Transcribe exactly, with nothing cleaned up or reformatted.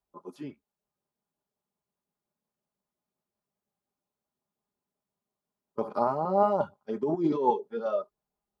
뭐지? 아. 아니 너무 이거 내가